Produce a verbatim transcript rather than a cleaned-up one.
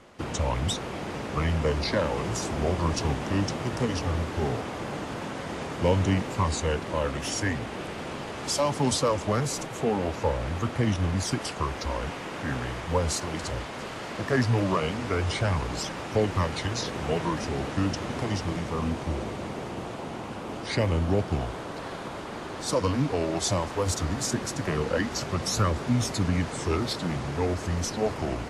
At times, rain then showers, moderate or good, occasionally poor. Lundy, Cusset, Irish Sea. South or southwest, four or five, occasionally six for a time, veering west later. Occasional rain, then showers. Fog patches, moderate or good, occasionally very poor. Shannon Rockall. Southerly or southwesterly, six to gale eight, but southeasterly at first in northeast Rockall.